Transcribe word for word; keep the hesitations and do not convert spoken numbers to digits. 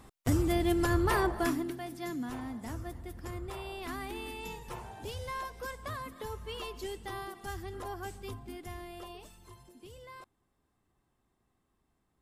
अंदर मामा पहन पजामा दावत खाने आए, दिला कुर्ता टोपी जूता पहन बहुत इतराए।